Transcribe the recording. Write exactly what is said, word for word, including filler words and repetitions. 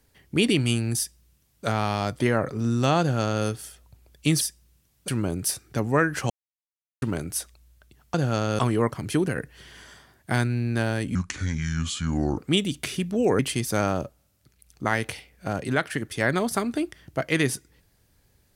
MIDI means uh, there are a lot of instruments, the virtual instruments on your computer. And uh, you can use your MIDI keyboard, which is a, like uh, electric piano or something, but it is